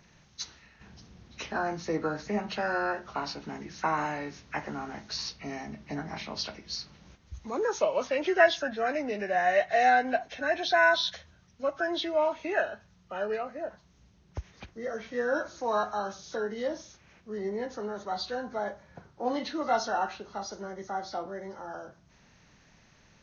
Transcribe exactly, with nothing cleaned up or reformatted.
Karen Sabo-Sancha, class of ninety-five, economics and international studies. Wonderful. Well, thank you guys for joining me today. And can I just ask, what brings you all here? Why are we all here? We are here for our thirtieth reunion from Northwestern, but only two of us are actually class of ninety-five celebrating our